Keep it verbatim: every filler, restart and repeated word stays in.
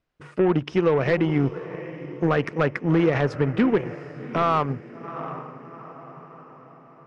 forty kilo ahead of you, like like Leah has been doing. Um,